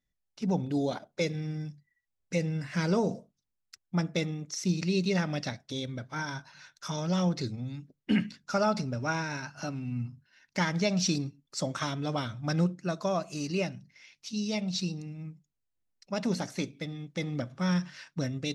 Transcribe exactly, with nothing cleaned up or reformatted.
ที่ผมดูอ่ะเป็นเป็นฮาโลมันเป็นซีรีส์ที่ทำมาจากเกมแบบว่าเขาเล่าถึงเขาเล่าถึงแบบว่าเอ่มการแย่งชิงสงครามระหว่างมนุษย์แล้วก็เอเลี่ยนที่แย่งชิงวัตถุศักดิ์สิทธิ์เป็นเป็นแบบว่าเหมือนเป็น